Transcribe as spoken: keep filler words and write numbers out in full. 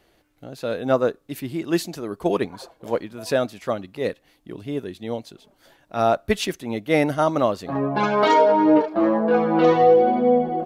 Uh, so another, if you hear, listen to the recordings of what you do, the sounds you're trying to get, you'll hear these nuances. Uh, pitch shifting again, harmonising.